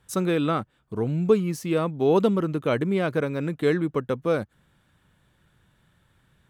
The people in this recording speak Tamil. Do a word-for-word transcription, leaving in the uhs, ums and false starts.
பசங்க எல்லாம் ரொம்ப ஈசியா போதை மருந்துக்கு அடிமையாகறாங்கன்னு கேள்விப்பட்டப்ப